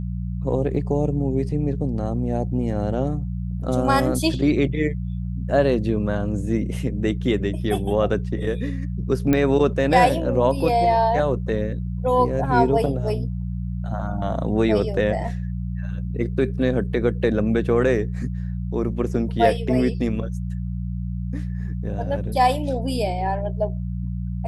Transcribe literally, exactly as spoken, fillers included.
और एक और मूवी थी, मेरे को नाम याद नहीं आ रहा। जुमानजी। Three idiot. अरे जुमांजी देखिए देखिए, बहुत अच्छी है। उसमें वो होते हैं क्या ही ना, रॉक मूवी है होते हैं, यार। क्या होते हैं रोक, यार, हाँ हीरो का वही नाम। वही। हाँ वही वही होते होता हैं। है। यार, एक तो इतने हट्टे कट्टे लंबे चौड़े और ऊपर से उनकी वही एक्टिंग भी वही। इतनी मस्त। मतलब यार। क्या ही मूवी है यार, मतलब